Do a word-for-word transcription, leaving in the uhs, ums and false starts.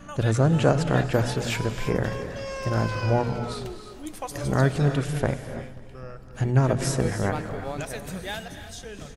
that as unjust our justice should appear in eyes of mortals is an argument of faith, and not of sin heretical.